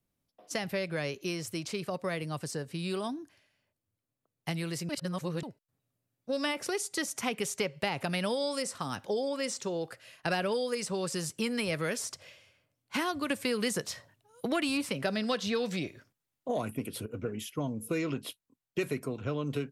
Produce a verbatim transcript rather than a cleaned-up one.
Sam Fairgrey is the Chief Operating Officer for Yulong, and you're listening to the... Well, Max, let's just take a step back. I mean, all this hype, all this talk about all these horses in the Everest, how good a field is it? What do you think? I mean, what's your view? Oh, I think it's a, a very strong field. It's difficult, Helen, to